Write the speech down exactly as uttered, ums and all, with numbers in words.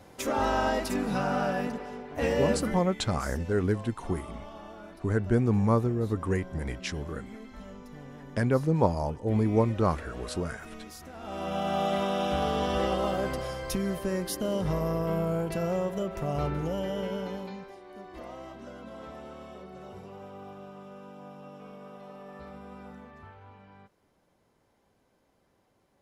Try to hide. Once upon a time, there lived a queen who had been the mother of a great many children. And of them all, only one daughter was left. To fix the heart of the problem.